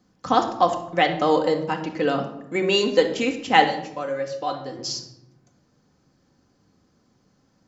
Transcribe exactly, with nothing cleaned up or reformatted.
Cost of rental, in particular, remains the chief challenge for the respondents.